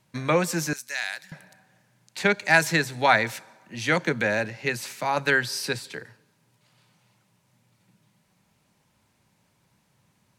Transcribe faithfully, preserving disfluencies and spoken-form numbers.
Moses' dad took as his wife Jochebed, his father's sister.